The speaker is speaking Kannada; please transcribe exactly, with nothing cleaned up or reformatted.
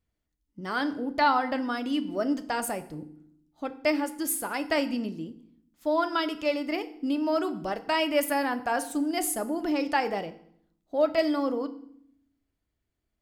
ನಾನ್ ಊಟ ಆರ್ಡರ್ ಮಾಡಿ ಒಂದ್ ತಾಸಾಯ್ತು. ಹೊಟ್ಟೆ ಹಸ್ದು ಸಾಯ್ತಾ ಇದೀನಿಲ್ಲಿ. ಫೋನ್ ಮಾಡಿ ಕೇಳಿದ್ರೆ ನಿಮ್ಮೋರು ಬರ್ತಾ ಇದೆ ಸರ್ ಅಂತ ಸುಮ್ನೆ ಸಬೂಬ್ ಹೇಳ್ತಾ ಇದಾರೆ. ಹೋಟೆಲ್‌ನೋರು